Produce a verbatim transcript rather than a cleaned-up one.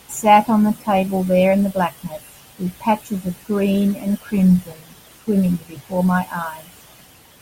sat on the table there in the blackness, with patches of green and crimson swimming before my eyes.